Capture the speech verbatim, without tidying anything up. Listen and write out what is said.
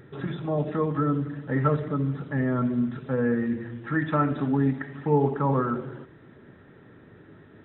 Two small children, a husband, and a three times a week full color